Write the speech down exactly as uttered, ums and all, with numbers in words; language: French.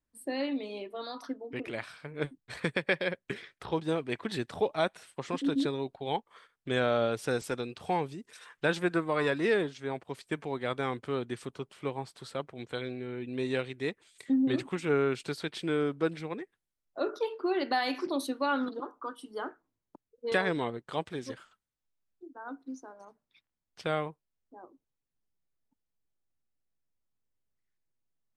Feuille, mais vraiment très bon C'est collant. clair. Trop bien. Bah, écoute, j'ai trop hâte. Franchement, je te Mhm. tiendrai au courant. Mais euh, ça, ça donne trop envie. Là, je vais devoir y aller. Je vais en profiter pour regarder un peu euh, des photos de Florence, tout ça, pour me faire une, une meilleure idée. Mais du Mhm. coup, je, je te souhaite une bonne journée. Ok, cool. Et ben écoute, on se voit à Milan quand tu viens. Et on... Carrément, avec grand plaisir. Ben, plus alors. Ciao. Ciao.